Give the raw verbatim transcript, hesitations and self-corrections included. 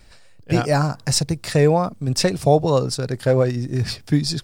Det ja. er, altså det kræver mental forberedelse, og det kræver i, i fysisk